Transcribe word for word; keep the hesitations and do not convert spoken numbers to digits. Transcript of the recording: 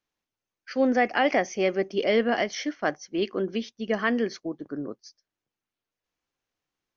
Schon seit alters her wird die Elbe als Schifffahrtsweg und wichtige Handelsroute genutzt.